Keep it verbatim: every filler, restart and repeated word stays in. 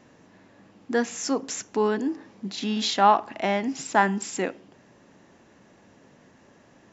The Soup Spoon G Shock and Sunsilk